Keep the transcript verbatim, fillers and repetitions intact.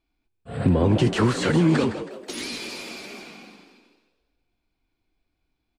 万華鏡車輪眼。